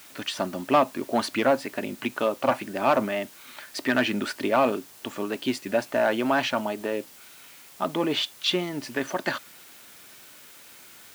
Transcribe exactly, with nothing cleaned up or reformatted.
tot ce s-a întâmplat, e o conspirație care implică trafic de arme, spionaj industrial, tot felul de chestii de astea, e mai așa, mai de adolescenți, de foarte